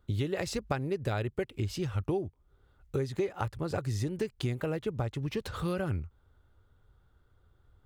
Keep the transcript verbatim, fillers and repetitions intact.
ییٚلہ اسہ پننہ دارِ پیٹھٕ اے سی ہٹوو، أسۍ گٔیۍ اتھ منٛز اکھ زندٕ كینكہٕ لچہِ بچہٕ وٕچھتھ حٲران۔